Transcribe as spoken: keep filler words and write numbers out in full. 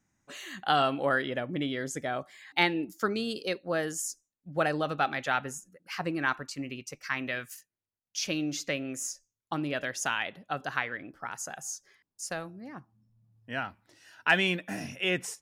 um, or, you know, many years ago. And for me, it was what I love about my job is having an opportunity to kind of change things on the other side of the hiring process. So, yeah. Yeah. I mean, it's